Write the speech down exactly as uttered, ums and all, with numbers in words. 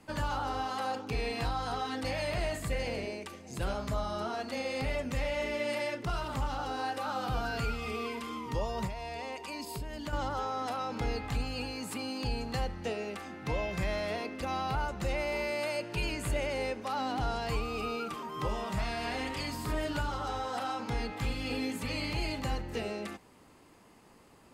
के आने से ज़माने में बहार आई, वो है इस्लाम की ज़ीनत, वो है काबे की ज़ेबाई, वो है इस्लाम की ज़ीनत।